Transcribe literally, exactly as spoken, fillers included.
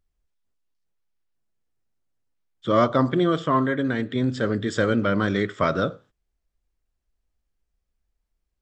So our company was founded in nineteen seventy-seven by my late father.